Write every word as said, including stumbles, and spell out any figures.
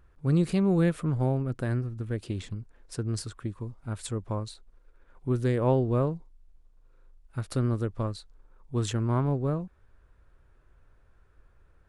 "When you came away from home at the end of the vacation," said Missus Creakle, after a pause, "were they all well?" After another pause, "Was your mamma well?"